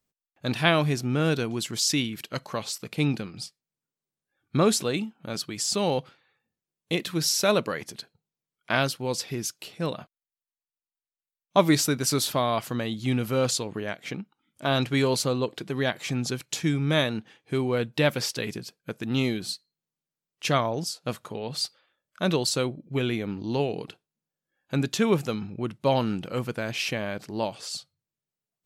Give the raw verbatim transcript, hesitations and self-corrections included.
and how his murder was received across the kingdoms. Mostly, as we saw, it was celebrated, as was his killer. Obviously, this was far from a universal reaction, and we also looked at the reactions of two men who were devastated at the news. Charles, of course, and also William Laud, and the two of them would bond over their shared loss.